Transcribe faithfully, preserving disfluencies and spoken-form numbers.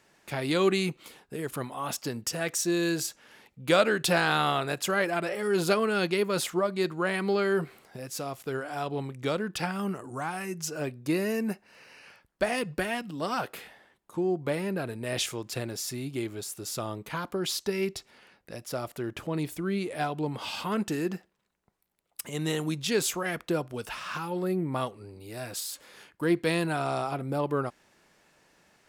Coyote, they're from Austin, Texas. Guttertown, that's right, out of Arizona, gave us Rugged Rambler. That's off their album Guttertown Rides Again. Bad Bad Luck, cool band out of Nashville, Tennessee, gave us the song Copper State. That's off their twenty-three album Haunted. And then we just wrapped up with Howling Mountain. Yes, great band uh, out of Melbourne.